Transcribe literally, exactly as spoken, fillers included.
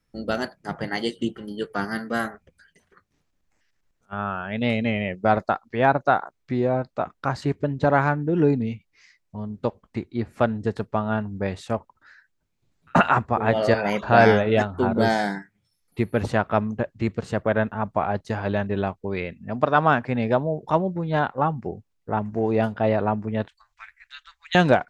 banget ngapain aja di penunjuk pangan bang. Nah, ini ini ini biar tak biar tak biar tak kasih pencerahan dulu ini untuk di event Jejepangan besok. Apa aja Boleh hal banget yang tuh harus bang. dipersiapkan dipersiapkan dan apa aja hal yang dilakuin. Yang pertama gini, kamu kamu punya lampu, lampu yang kayak lampunya tukang parkir itu tuh punya nggak?